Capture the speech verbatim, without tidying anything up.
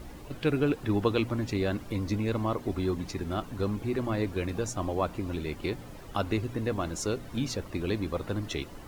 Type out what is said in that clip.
റിയാക്ടറുകൾ രൂപകൽപ്പന ചെയ്യാൻ എഞ്ചിനീയർമാർ ഉപയോഗിച്ചിരുന്ന ഗംഭീരമായ ഗണിത സമവാക്യങ്ങളിലേക്ക് അദ്ദേഹത്തിന്റെ മനസ്സ് ഈ ശക്തികളെ വിവർത്തനം ചെയ്തു.